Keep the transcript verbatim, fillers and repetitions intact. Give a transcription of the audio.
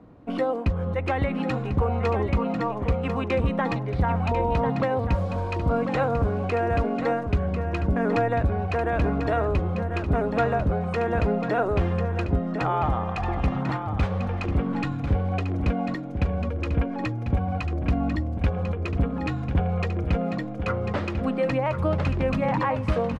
Show, take a lady to the condo, condo. If we dey hit and the sharp more, well, oh yo, girl, I'm girl, I'm well, I'm girl, I'm girl, I'm well, I'm girl, I'm girl. Ah. We dey wear coat, we dey wear I S O.